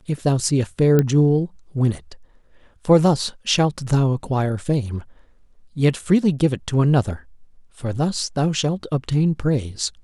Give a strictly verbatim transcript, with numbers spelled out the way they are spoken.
If thou see a fair jewel, win it, for thus shalt thou acquire fame. Yet freely give it to another, for thus thou shalt obtain praise.